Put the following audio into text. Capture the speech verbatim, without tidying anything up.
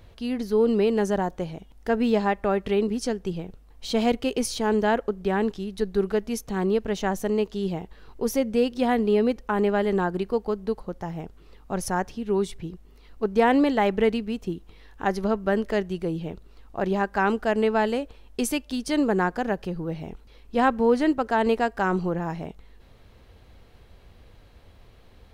Kid zone में नजर आते हैं। कभी यहाँ टॉय ट्रेन भी चलती है। शहर के इस शानदार उद्यान की जो दुर्गति स्थानीय प्रशासन ने की है, उसे देख यहाँ नियमित आने वाले नागरिकों को दुख होता है और साथ ही रोज भी। उद्यान में लाइब्रेरी भी थी, आज वह बंद कर दी गई है और यहाँ काम करने वाले इसे किचन बनाकर रखे हुए हैं। यहाँ भोजन पकाने का काम हो रहा है।